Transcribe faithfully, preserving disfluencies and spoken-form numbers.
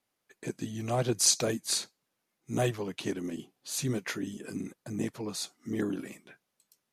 At the United States Naval Academy Cemetery in Annapolis, Maryland.